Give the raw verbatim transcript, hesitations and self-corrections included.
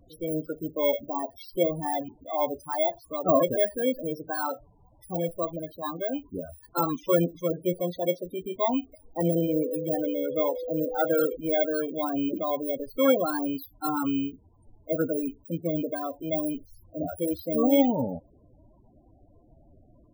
thing for people that still had all the tie-ups for all the oh, okay. characters, and it's about ten or twelve minutes longer. Yeah. Um, for for different set of fifty people, and then the examine the results. And the other the other one with all the other storylines, um, everybody complained about length and patience. Oh.